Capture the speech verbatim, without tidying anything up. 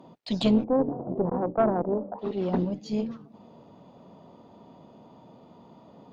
tugende duhagarare kuri uriya mugi